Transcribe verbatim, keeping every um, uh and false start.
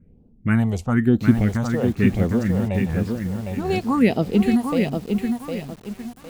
My name is Buddy Go Q Podcaster, Kate Trevor, and your name is Julia of Internet Fame.